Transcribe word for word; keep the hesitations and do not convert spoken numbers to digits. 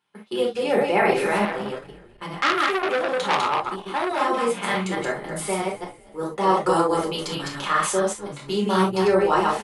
He appeared very friendly, and after a little talk, he held out his hand to her and said, "Wilt thou go with me to my castle and be my dear wife?"